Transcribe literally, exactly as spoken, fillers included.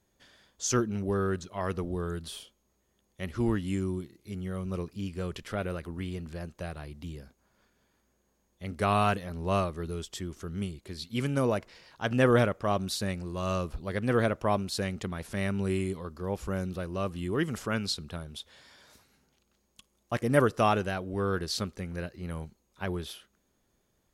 certain words are the words, and who are you in your own little ego to try to like reinvent that idea? And God and love are those two for me. Because even though like I've never had a problem saying love, like I've never had a problem saying to my family or girlfriends, I love you, or even friends sometimes. Like I never thought of that word as something that, you know, I was